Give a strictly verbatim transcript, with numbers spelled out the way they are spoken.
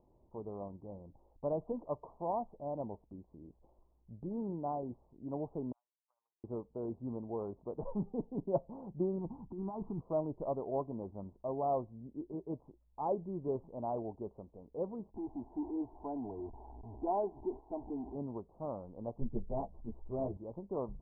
for their own game. But I think across animal species, being nice, you know, we'll say nice, these are very human words, but yeah, being being nice and friendly to other organisms allows, it's, I do this and I will get something. Every species who is friendly does get something in return, and I think that that's the strategy. I think there are